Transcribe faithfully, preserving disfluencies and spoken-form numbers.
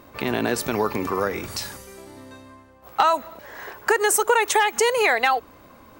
And it's been working great. Oh, goodness, look what I tracked in here. Now,